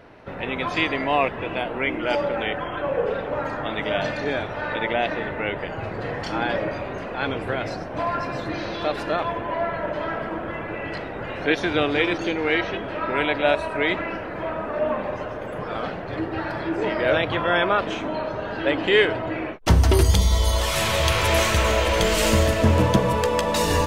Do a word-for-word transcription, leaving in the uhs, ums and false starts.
And you can see the mark that that ring left on the on the glass. Yeah. But the glass isn't broken. I, I'm impressed. This is tough stuff. This is our latest generation, Gorilla Glass three. There you go. Thank you very much. Thank you.